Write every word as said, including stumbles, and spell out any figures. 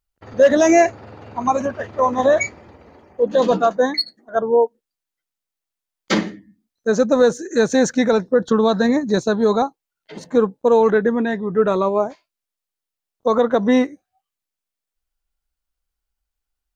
देख लेंगे हमारे जो ट्रैक्टर ओनर है वो क्या बताते हैं। अगर वो वैसे तो वैसे ऐसे इसकी क्लच प्लेट छुड़वा देंगे, जैसा भी होगा। उसके ऊपर ऑलरेडी मैंने एक वीडियो डाला हुआ है, तो अगर कभी